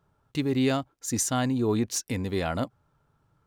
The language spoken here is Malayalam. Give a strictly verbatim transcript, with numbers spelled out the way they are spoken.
വെറ്റിവെരിയ, സിസാനിയോയിഡ്സ് എന്നിവയാണ്